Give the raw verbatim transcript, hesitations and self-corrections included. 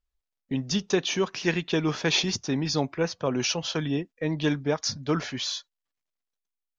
Une dictature cléricalo-fasciste est mise en place par le chancelier Engelbert Dollfuss.